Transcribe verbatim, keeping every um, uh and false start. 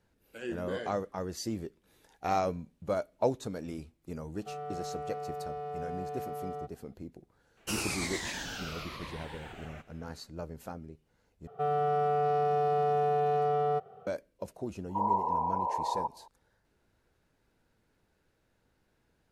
You know, I, I receive it. Um, but ultimately, you know, rich is a subjective term. You know, it means different things to different people. You could be rich, you know, because you have a, you know, a nice, loving family. You know. But of course, you know, you mean it in a monetary sense.